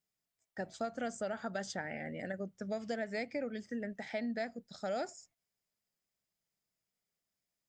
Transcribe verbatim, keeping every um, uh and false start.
كانت فترة الصراحة بشعة، يعني أنا كنت بفضل أذاكر وليلة الامتحان ده كنت خلاص.